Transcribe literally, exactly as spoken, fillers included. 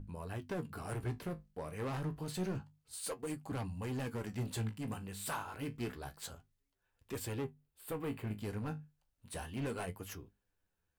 मलाई त घरभित्र परेवाहरू पसेर सबै कुरा मैला गरिदिन्छन् कि भन्ने साह्रै पिर लाग्छ। त्यसैले सबै खिड्कीहरूमा जाली लगाएको छु।